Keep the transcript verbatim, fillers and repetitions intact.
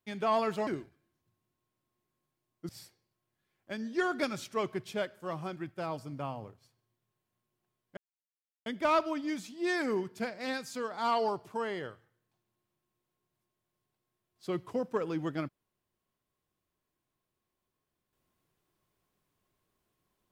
million dollars or two. And you're going to stroke a check for one hundred thousand dollars. And God will use you to answer our prayer. So corporately, we're going to